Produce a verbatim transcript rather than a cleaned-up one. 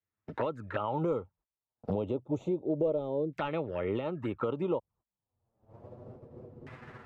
तोच गांवडळ म्हजे कुशीक उबो रावन ताणें व्हडल्यान धेकर दिलो.